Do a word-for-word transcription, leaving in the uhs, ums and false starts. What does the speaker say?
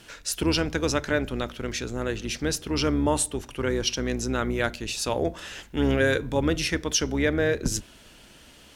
stróżem tego zakrętu, na którym się znaleźliśmy, stróżem mostów, które jeszcze między nami jakieś są, bo my dzisiaj potrzebujemy z